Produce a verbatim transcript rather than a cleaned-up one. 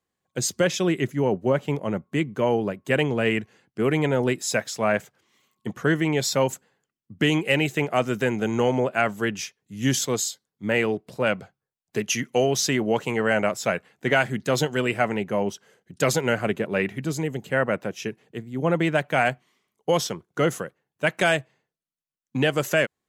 especially if you are working on a big goal like getting laid, building an elite sex life, improving yourself, being anything other than the normal, average, useless male pleb that you all see walking around outside. The guy who doesn't really have any goals, who doesn't know how to get laid, who doesn't even care about that shit. If you want to be that guy, awesome, go for it. That guy never fails.